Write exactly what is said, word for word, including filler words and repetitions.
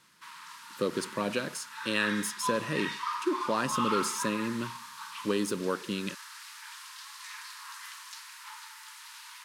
focused projects and said, hey, could you apply some of those same ways of working